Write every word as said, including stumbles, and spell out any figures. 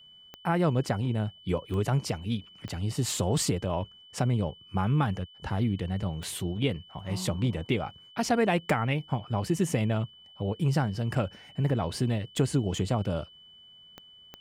啊，要有没有讲义呢？有，有一张讲义，讲义是手写的哦，上面有满满的台语的那种俗谚，哦，哎，兄弟的对吧？啊，下面来讲呢，哦，老师是谁呢？我印象很深刻，那个老师呢，就是我学校的